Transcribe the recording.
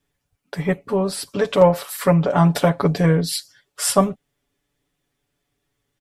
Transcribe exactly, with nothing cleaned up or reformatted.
The hippos split off from the anthracotheres some